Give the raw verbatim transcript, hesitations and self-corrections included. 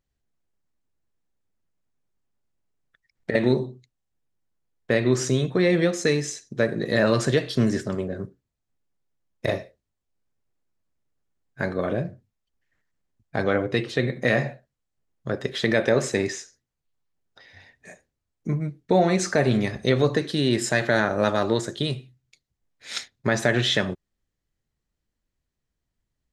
Pego, pego o cinco e aí vê o seis. Da- É, lança dia quinze, se não me engano. É, agora, agora vai ter que chegar. É, vai ter que chegar até o seis. Hum, Bom, é isso, carinha. Eu vou ter que sair pra lavar a louça aqui. Mais tarde eu te chamo.